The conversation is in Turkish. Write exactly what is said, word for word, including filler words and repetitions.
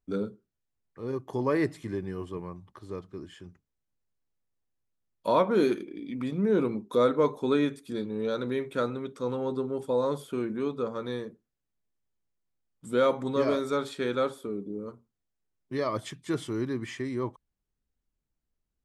Ne? Ee, kolay etkileniyor o zaman kız arkadaşın. Abi bilmiyorum, galiba kolay etkileniyor. Yani benim kendimi tanımadığımı falan söylüyor da hani, veya buna Ya benzer şeyler söylüyor. ya açıkçası öyle bir şey yok.